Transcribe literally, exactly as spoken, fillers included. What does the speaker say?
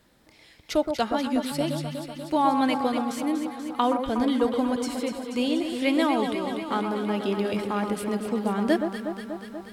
Çok daha yüksek, bu Alman ekonomisinin Avrupa'nın lokomotifi değil freni olduğu anlamına geliyor ifadesini kullandı.